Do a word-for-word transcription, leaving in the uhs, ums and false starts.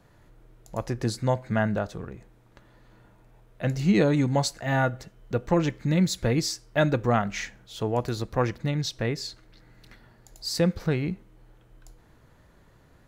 but it is not mandatory. And here you must add the project namespace and the branch. So what is the project namespace? Simply